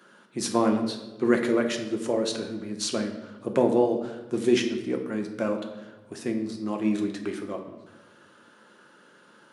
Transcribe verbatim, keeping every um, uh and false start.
His violence, the recollection of the forester whom he had slain, above all, the vision of the upraised belt, were things not easily to be forgotten.